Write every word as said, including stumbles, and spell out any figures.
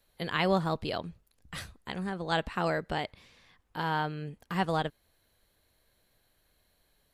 and I will help you. I don't have a lot of power, but um, I have a lot of